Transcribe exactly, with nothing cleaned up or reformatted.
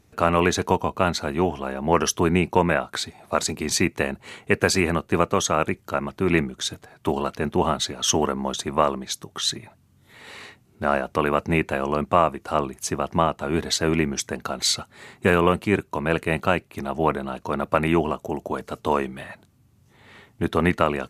Kaan oli se koko kansan juhla ja muodostui niin komeaksi, varsinkin siten, että siihen ottivat osaa rikkaimmat ylimykset, tuhlaten tuhansia suuremmoisiin valmistuksiin. Ne ajat olivat niitä, jolloin paavit hallitsivat maata yhdessä ylimysten kanssa ja jolloin kirkko melkein kaikkina vuoden aikoina pani juhlakulkueita toimeen. Nyt on Italia